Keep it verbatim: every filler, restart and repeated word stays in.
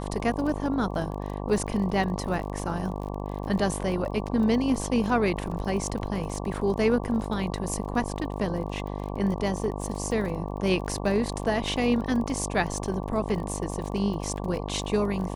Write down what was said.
together with her mother, was condemned to exile, and as they were ignominiously hurried from place to place before they were confined to a sequestered village in the deserts of Syria, they exposed their shame and distress to the provinces of the east, which, during